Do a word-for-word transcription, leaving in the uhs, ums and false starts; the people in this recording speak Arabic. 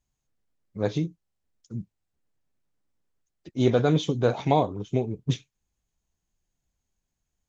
ماشي. يبقى ده مش ده حمار مش مؤمن.